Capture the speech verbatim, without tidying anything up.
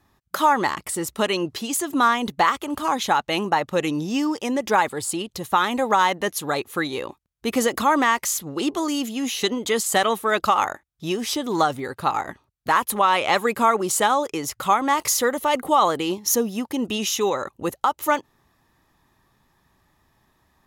CarMax is putting peace of mind back in car shopping by putting you in the driver's seat to find a ride that's right for you. Because at CarMax, we believe you shouldn't just settle for a car. You should love your car. That's why every car we sell is CarMax certified quality, so you can be sure with upfront...